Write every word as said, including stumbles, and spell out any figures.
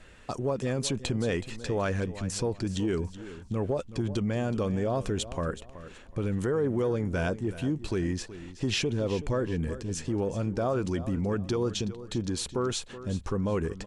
what answer to make till I had consulted you, nor what to demand on the author's part, but am very willing that, if you please, he should have a part in it, as he will undoubtedly be more diligent to disperse and promote it.